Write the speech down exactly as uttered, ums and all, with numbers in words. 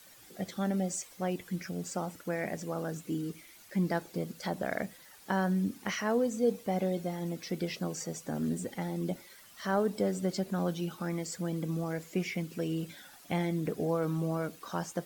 autonomous flight control software as well as the conductive tether. Um, how is it better than traditional systems, and how does the technology harness wind more efficiently and or more cost